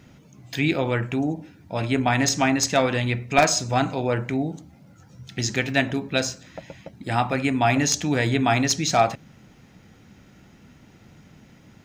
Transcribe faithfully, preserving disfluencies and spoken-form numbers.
three over to, और ये minus minus क्या हो जाएंगे, plus one over two is greater than to, plus यहाँ पर ये माइनस टू है, ये माइनस भी साथ है,